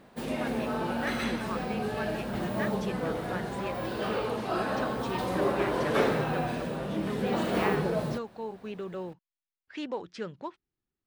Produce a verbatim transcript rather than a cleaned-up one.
Quan hệ đối tác được gọi lên quan hệ đối tác chiến lược toàn diện, được công bố trong chuyến thăm Nhà Trắng của Tổng thống Indonesia Joko Widodo. Khi Bộ trưởng Quốc